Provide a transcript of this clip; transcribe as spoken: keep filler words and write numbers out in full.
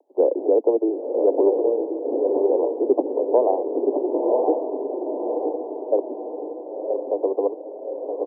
Ya, jadi kemudian tiga puluh itu sekolah. Teman-teman